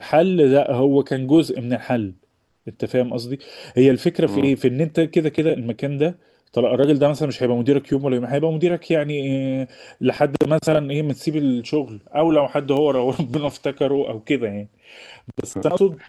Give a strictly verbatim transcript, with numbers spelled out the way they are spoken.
حل، لا هو كان جزء من الحل. انت فاهم قصدي؟ هي الفكره في ايه؟ مم. في ان انت كده كده المكان ده، طلع الراجل ده مثلا مش هيبقى مديرك يوم ولا يوم، هيبقى مديرك يعني إيه لحد مثلا ايه ما تسيب الشغل، او لو حد هو ربنا افتكره او كده يعني. بس انا اقصد